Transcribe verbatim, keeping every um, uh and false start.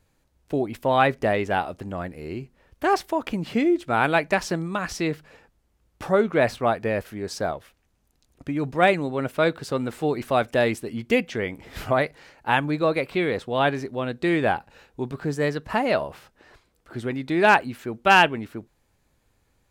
forty-five days out of the ninety. That's fucking huge, man. Like, that's a massive progress right there for yourself. But your brain will want to focus on the forty-five days that you did drink, right? And we got to get curious. Why does it want to do that? Well, because there's a payoff. Because when you do that, you feel bad. When you feel